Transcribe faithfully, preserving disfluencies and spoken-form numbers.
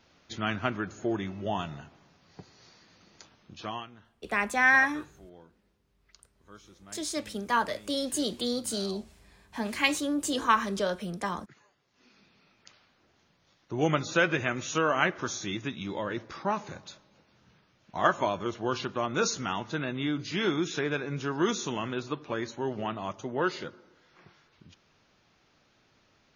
nine forty-one. John 大家，这是频道的第一季第一集，很开心计划很久的频道。The woman said to him, Sir, I perceive that you are a prophet. Our fathers worshipped on this mountain, and you Jews say that in Jerusalem is the place where one ought to worship.